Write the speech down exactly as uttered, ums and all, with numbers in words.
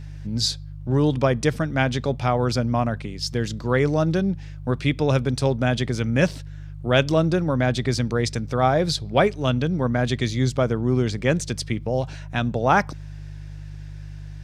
ruled by different magical powers and monarchies. There's Grey London, where people have been told magic is a myth. Red London, where magic is embraced and thrives. White London, where magic is used by the rulers against its people. And Black